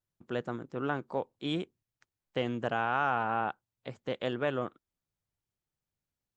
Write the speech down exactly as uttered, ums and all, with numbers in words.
completamente blanco y tendrá este, el velo